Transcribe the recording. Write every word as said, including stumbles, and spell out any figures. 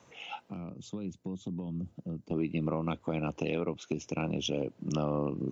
A svojím spôsobom to vidím rovnako aj na tej európskej strane, že no,